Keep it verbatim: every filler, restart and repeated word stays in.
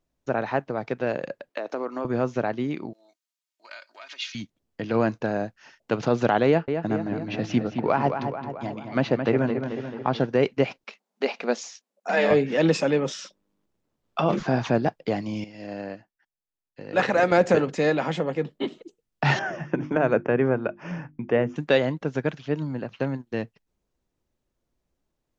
بيهزر على حد وبعد كده اعتبر ان هو بيهزر عليه و... و- وقفش فيه، اللي هو انت انت بتهزر عليا، انا م- مش هسيبك. وقعد يعني مشهد تقريبا عشر دقايق ضحك ضحك بس، يعني اي هو اي قلس عليه بس. اه ف... فلا يعني آه، الاخر قام آه، قتله ت- بتهيألي حشبه كده. لا لا تقريبا لا. انت يعني انت يعني انت ذكرت فيلم من الافلام اللي